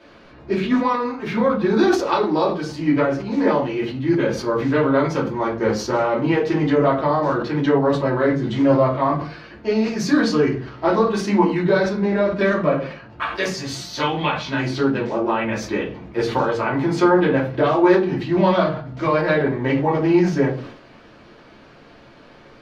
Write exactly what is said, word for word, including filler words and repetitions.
If you want, if you want to do this, I would love to see you guys email me if you do this, or if you've ever done something like this. Uh, me at timmy joe dot com or timmy joe roast my rigs at gmail dot com. And seriously, I'd love to see what you guys have made out there, but this is so much nicer than what Linus did, as far as I'm concerned. And if Dawood, if you want to go ahead and make one of these, and